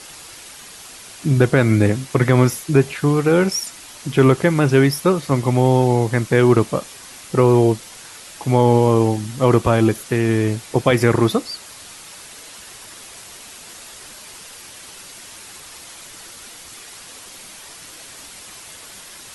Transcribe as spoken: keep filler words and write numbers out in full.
Depende, porque digamos, de shooters, yo lo que más he visto son como gente de Europa, pero como Europa del Este o países rusos.